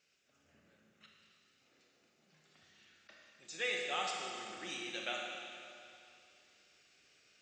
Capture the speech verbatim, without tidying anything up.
In today's gospel, we read about